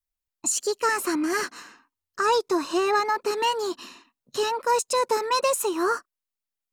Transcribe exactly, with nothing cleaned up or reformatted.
指揮官様、愛と平和のために喧嘩しちゃダメですよ。